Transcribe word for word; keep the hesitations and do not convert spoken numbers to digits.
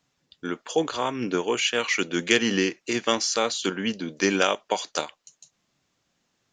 Le programme de recherche de Galilée évinça celui de Della Porta.